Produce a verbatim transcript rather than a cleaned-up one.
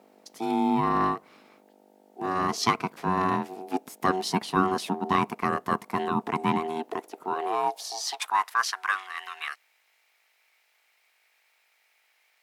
ще а, всякаква вид там сексуална свобода и така нататък на определени и практикуване. Всичко това се прави на едно място.